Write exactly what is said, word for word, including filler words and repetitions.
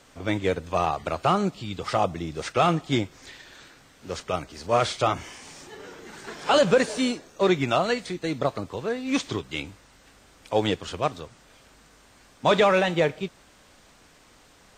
Węgier dwa bratanki, do szabli, do szklanki, do szklanki zwłaszcza. Ale w wersji oryginalnej, czyli tej bratankowej, już trudniej. A u mnie, proszę bardzo. Modzior lędzierki.